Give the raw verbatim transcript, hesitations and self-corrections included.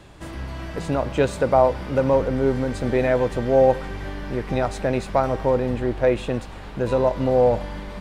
It's not just about the motor movements and being able to walk. You can ask any spinal cord injury patient, there's a lot more